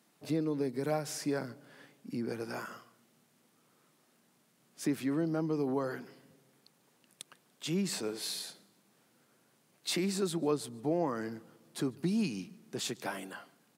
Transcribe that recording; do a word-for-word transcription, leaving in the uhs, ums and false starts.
lleno de gracia y verdad. See, if you remember the word, Jesus, Jesus was born to be the Shekinah.